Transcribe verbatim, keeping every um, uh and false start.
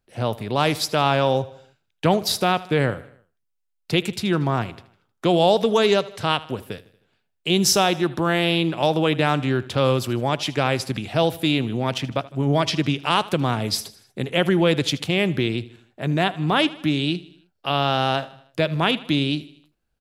healthy lifestyle. Don't stop there. Take it to your mind. Go all the way up top with it. Inside your brain, all the way down to your toes. We want you guys to be healthy, and we want you to, we want you to be optimized in every way that you can be. And that might be, uh, that might be